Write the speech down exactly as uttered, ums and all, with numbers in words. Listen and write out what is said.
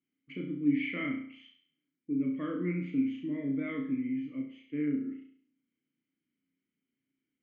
typically shops, with apartments and small balconies upstairs.